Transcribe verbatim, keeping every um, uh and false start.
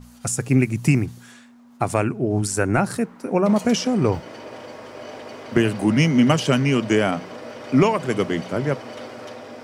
עסקים לגיטימיים. אבל הוא זנח את עולם הפשע? לא. בארגונים, ממה שאני יודע, לא רק לגבי איטליה,